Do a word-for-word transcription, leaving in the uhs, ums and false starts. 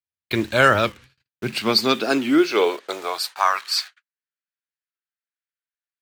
in Arab, which was not unusual in those parts.